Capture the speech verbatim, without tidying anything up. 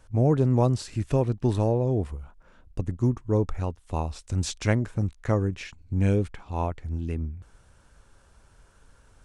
More than once he thought it was all over, but the good rope held fast, and strength and courage nerved heart and limb.